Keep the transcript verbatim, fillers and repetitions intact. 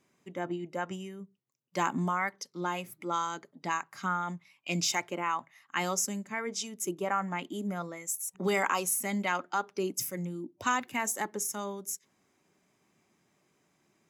w w w dot marked life blog dot com and check it out. I also encourage you to get on my email lists where I send out updates for new podcast episodes,